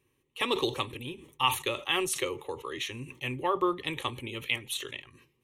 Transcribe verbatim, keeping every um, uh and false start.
Chemical Company, Afca Ansco Corporation, and Warburg and Company of Amsterdam.